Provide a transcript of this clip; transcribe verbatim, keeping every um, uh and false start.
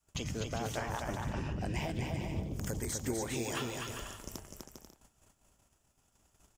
This is about to happen, and head for this door here.